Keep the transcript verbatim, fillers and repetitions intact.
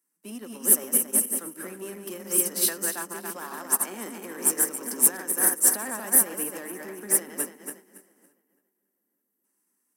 Beatable savings from premium gifts to show-stopping flags and irresistible desserts. Start by saving thirty-three percent with